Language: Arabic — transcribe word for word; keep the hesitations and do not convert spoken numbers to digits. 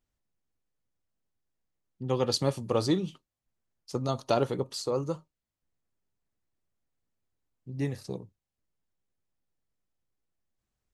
اللغة الرسمية في البرازيل. صدق انا كنت عارف اجابة السؤال ده. اديني اختيارات.